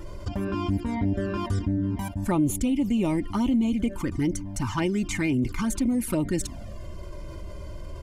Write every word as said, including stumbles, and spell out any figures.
From state-of-the-art automated equipment to highly trained, customer-focused